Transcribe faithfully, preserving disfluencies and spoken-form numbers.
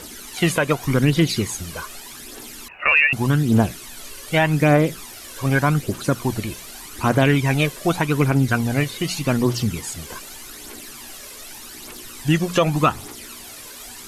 실사격 훈련을 실시했습니다. 군은 이날 해안가의 격렬한 곡사포들이 바다를 향해 포사격을 하는 장면을 실시간으로 중계했습니다. 미국 정부가